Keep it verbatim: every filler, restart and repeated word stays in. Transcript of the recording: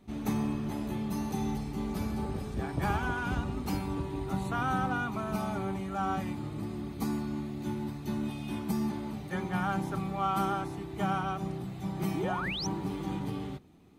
Jangan salah menilaiku dengan semua sikap yang ku